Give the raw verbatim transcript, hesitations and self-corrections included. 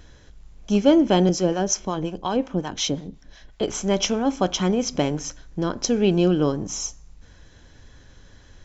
Given Venezuela's falling oil production, it's natural for Chinese banks not to renew loans.